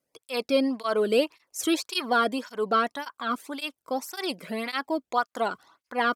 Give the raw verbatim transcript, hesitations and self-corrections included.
एटेनबरोले सृष्टिवादीहरूबाट आफूले कसरी घृणाको पत्र प्राप्त